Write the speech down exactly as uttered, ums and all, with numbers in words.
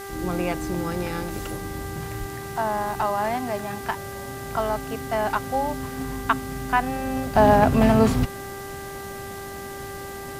melihat semuanya gitu? Uh, awalnya nggak nyangka kalau kita aku akan uh, menelusuri